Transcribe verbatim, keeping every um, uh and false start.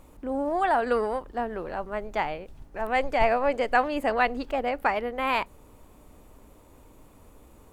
รู้เรารู้เรารู้เรามั่นใจเรามั่นใจว่ามันจะต้องมีสักวันที่แกได้ไปแน่